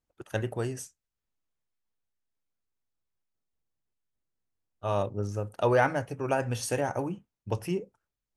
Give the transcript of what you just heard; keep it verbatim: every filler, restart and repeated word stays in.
بتخليه كويس. اه بالظبط، او يا عم اعتبره لاعب مش سريع قوي، بطيء،